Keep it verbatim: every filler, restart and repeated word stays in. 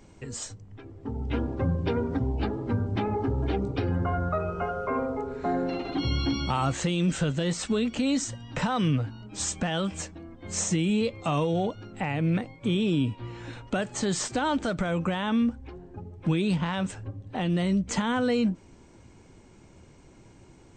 is. Our theme for this week is come, spelt C O M E. But to start the programme, we have an entirely